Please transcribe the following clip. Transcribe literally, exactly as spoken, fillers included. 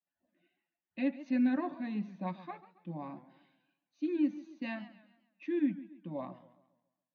Etsin roheissa hattua, sinissä čüüttua.